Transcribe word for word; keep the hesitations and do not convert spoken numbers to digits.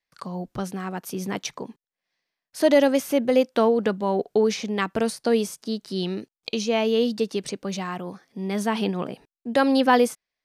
poznávací značku. Soderovi si byli tou dobou už naprosto jistí tím, že jejich děti při požáru nezahynuly. Domnívali se,